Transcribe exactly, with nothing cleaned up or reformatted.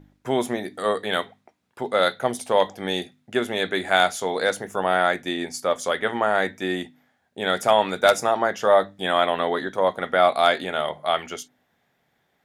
pulls me, uh, you know, pu- uh, comes to talk to me, gives me a big hassle, asks me for my I D and stuff. So I give him my I D, you know, tell him that that's not my truck. You know, I don't know what you're talking about. I, you know, I'm just